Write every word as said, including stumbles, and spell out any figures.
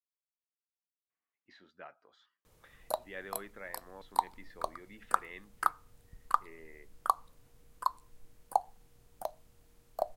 y sus datos. El día de hoy traemos un episodio diferente. Eh,